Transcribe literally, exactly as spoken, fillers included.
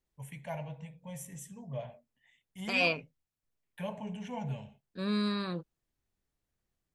Eu fiquei, caramba, eu tenho que conhecer esse lugar. E É. Campos do Jordão. Hum.